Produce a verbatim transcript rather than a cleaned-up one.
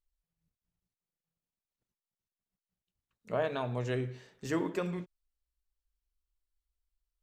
Ouais, non, moi j'ai j'ai aucun doute